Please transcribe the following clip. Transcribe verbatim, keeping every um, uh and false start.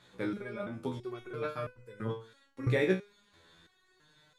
el relato un poquito más relajante, ¿no? Porque hay de